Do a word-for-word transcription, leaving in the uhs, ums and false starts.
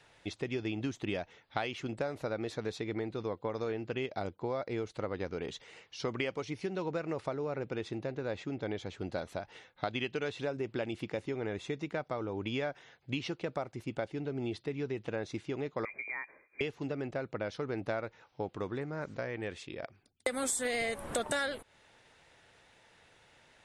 Ministerio de Industria. Hai xuntanza da mesa de seguimento do acordo entre Alcoa e os traballadores. Sobre a posición do Goberno falou a representante da Xunta nesa xuntanza. A directora xeral de Planificación Enerxética, Paula Uría, dixo que a participación do Ministerio de Transición Ecológica é fundamental para solventar o problema da enerxía. Temos eh, total